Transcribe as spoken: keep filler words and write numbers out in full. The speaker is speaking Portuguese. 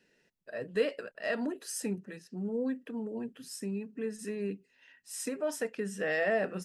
É, de- é muito simples, muito, muito simples. E se você quiser,